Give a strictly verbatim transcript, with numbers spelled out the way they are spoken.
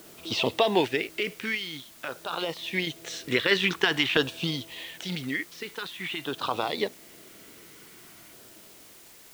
qui ne sont pas mauvais. Et puis, euh, par la suite, les résultats des jeunes filles diminuent. C'est un sujet de travail.